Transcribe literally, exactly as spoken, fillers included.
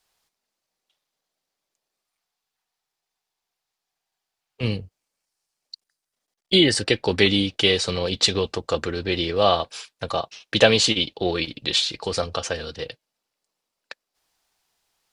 うん。いいですよ。結構ベリー系、そのイチゴとかブルーベリーは、なんかビタミン C 多いですし、抗酸化作用で。